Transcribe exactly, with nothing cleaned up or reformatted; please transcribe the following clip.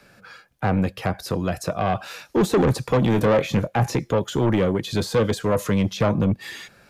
and the capital letter R. Also wanted to point you in the direction of Attic Box Audio, which is a service we're offering in Cheltenham,